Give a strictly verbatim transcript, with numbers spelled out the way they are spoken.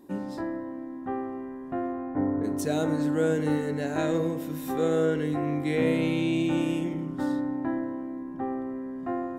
The time is running out for fun and games.